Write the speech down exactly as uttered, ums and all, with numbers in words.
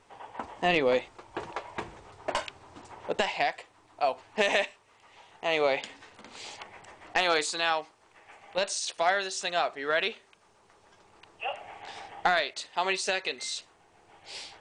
Anyway. What the heck? Oh. Anyway. Anyway, so now, let's fire this thing up. You ready? Yep. Alright, how many seconds?